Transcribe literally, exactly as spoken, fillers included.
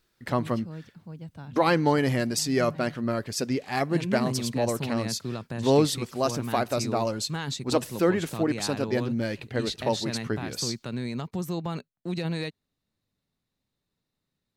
come from hogy, hogy Brian Moynihan, the C E O of Bank of America, said the average balance of smaller accounts, those with less than five thousand dollars, was up thirty to forty percent at the end of May compared with twelve weeks previous.